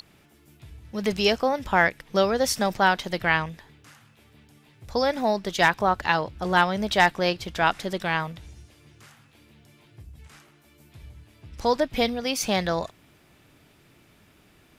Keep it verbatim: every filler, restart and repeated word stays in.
With the vehicle in park, lower the snowplow to the ground. Pull and hold the jack lock out, allowing the jack leg to drop to the ground. Pull the pin release handle